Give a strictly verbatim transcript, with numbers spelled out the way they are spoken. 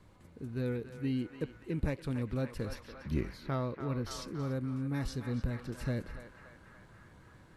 the the impact on your blood test. Yes. How what a what a massive impact it's had.